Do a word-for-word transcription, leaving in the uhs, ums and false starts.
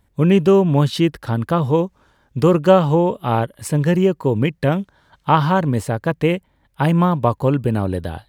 ᱩᱱᱤ ᱫᱚ ᱢᱚᱥᱡᱤᱫ, ᱠᱷᱟᱱᱠᱟᱦ, ᱫᱚᱨᱜᱟᱦ ᱟᱨ ᱥᱟᱸᱜᱷᱟᱨᱤᱭᱟᱹ ᱠᱚ ᱢᱤᱫᱴᱟᱝ ᱟᱦᱟᱨ ᱢᱮᱥᱟ ᱠᱟᱛᱮ ᱟᱭᱢᱟ ᱵᱟᱠᱳᱞ ᱵᱮᱱᱟᱣ ᱞᱮᱫᱟ ᱾